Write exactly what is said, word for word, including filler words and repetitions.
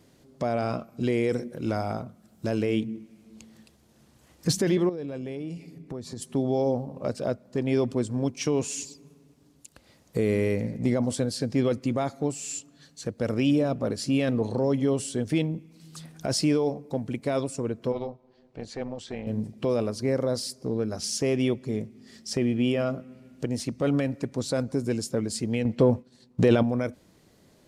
para leer la, la ley. Este libro de la ley pues estuvo, ha, ha tenido pues muchos, eh, digamos en ese sentido, altibajos, se perdía, aparecían los rollos, en fin, ha sido complicado, sobre todo, pensemos en todas las guerras, todo el asedio que se vivía principalmente pues antes del establecimiento de la monarquía.